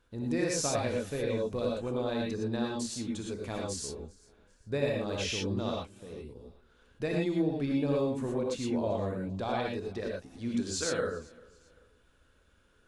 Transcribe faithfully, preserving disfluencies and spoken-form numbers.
In this I have failed, but when I denounce you to the council, then I shall not fail. Then you will be known for what you are and die the death you deserve.